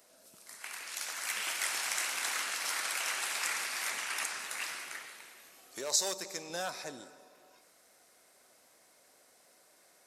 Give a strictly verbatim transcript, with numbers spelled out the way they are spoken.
يا صوتك الناحل